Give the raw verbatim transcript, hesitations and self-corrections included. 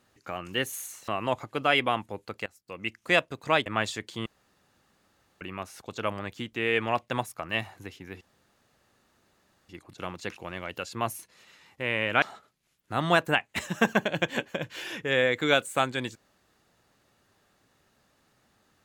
間です。あの拡大版ポッドキャストビッグアップクライ毎週金曜日あります。こちらもね聞いてもらってますかね。ぜひぜひこちらもチェックお願いいたします。えー、来何もやってない、えー、くがつさんじゅうにち